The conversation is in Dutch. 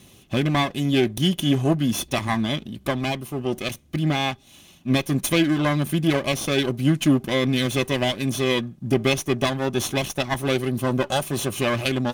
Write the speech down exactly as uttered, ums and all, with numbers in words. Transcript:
helemaal in je geeky hobby's te hangen. Je kan mij bijvoorbeeld echt prima met een twee uur lange video-essay op YouTube uh, neerzetten, waarin ze de beste dan wel de slechtste aflevering van The Office of zo helemaal